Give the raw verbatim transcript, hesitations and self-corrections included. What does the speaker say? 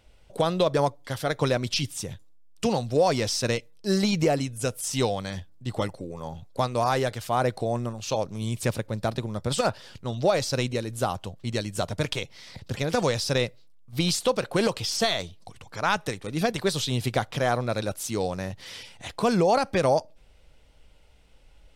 quando abbiamo a che fare con le amicizie. Tu non vuoi essere l'idealizzazione di qualcuno. Quando hai a che fare con, non so, inizi a frequentarti con una persona, non vuoi essere idealizzato, idealizzata. Perché? Perché in realtà vuoi essere visto per quello che sei, col tuo carattere, i tuoi difetti. Questo significa creare una relazione. Ecco, allora però